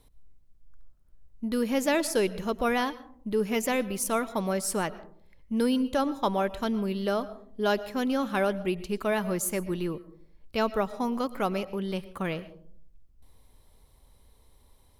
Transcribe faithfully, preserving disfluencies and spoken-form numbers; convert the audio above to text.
দুহেজাৰ চৈধ্য পৰা দুহেজাৰ বিছৰ সময়ছোৱাত ন্যূনতম সমৰ্থন মূল্য লক্ষণীয় হাৰত বৃদ্ধি কৰা হৈছে বুলিও তেওঁ প্ৰসংগক্ৰমে উল্লেখ কৰে।